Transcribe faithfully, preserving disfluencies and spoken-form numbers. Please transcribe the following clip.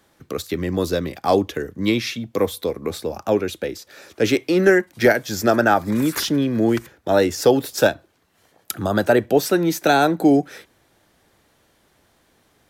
prostě mimo zemi, outer, vnější prostor, doslova, outer space. Takže inner judge znamená vnitřní můj malej soudce. Máme tady poslední stránku,